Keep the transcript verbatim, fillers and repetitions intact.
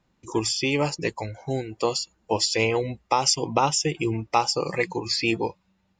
Recursivas de conjuntos posee un paso base y un paso recursivo.